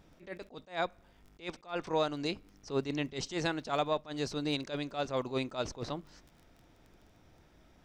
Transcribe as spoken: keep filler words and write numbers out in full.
ఏంటంటే కొత్త app tape call pro అని ఉంది. సో దీన్ని నేను టెస్ట్ చేశాను, చాలా బాగా పనిచేస్తుంది incoming calls out going calls కోసం.